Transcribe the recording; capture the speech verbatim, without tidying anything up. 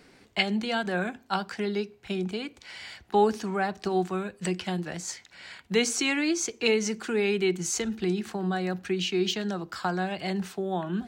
and the other acrylic painted, both wrapped over the canvas. This series is created simply for my appreciation of color and form